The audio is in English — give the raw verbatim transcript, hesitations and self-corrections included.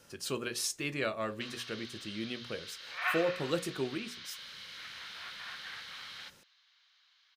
so that its stadia are redistributed to Union players for political reasons.